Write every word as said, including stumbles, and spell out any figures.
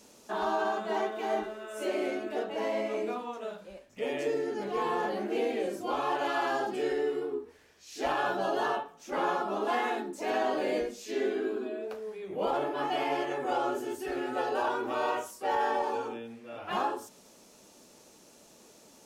Stop back and syncopate. I'm gonna get to the garden, here's what I'll do. Shovel up trouble and tell it shoo. Water my bed of roses through the long hot spell.